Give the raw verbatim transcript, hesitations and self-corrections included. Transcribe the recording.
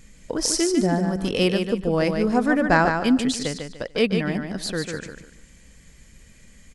What was soon done with the aid of the boy, who hovered about, interested but ignorant of surgery.